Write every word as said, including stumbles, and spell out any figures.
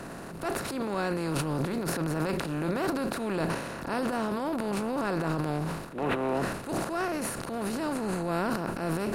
patrimoine. Et aujourd'hui, nous sommes avec le maire de Toul, Alde Armand. Bonjour Alde Armand. Bonjour. Pourquoi est-ce qu'on vient vous voir avec